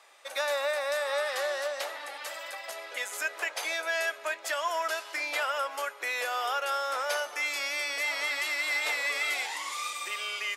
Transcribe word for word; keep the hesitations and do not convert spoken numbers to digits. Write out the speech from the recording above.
इज्जत किवें बचाउण दियां मुटियारां दी